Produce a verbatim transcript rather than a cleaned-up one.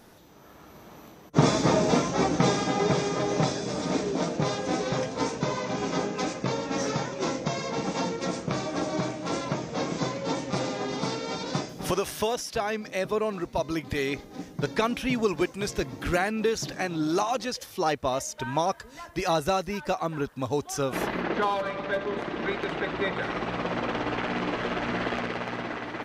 For the first time ever on Republic Day, the country will witness the grandest and largest flypast to mark the Azadi Ka Amrit Mahotsav. Showering petals to greet the spectator.